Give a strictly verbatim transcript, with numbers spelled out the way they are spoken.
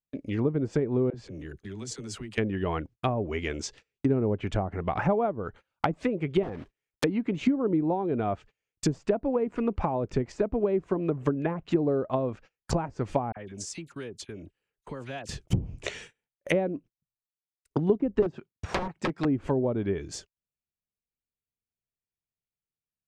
you're living in Saint Louis and you're, you're listening this weekend, you're going, oh, Wiggins, you don't know what you're talking about. However, I think, again, that you can humor me long enough to step away from the politics, step away from the vernacular of classified and secret and Corvette, and look at this practically for what it is.